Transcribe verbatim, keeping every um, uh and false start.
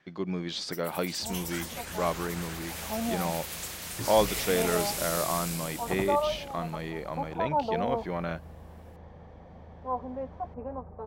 a good movie. It's just like a heist movie, robbery movie. You know, all the trailers are on my page, on my on my link. You know, if you wanna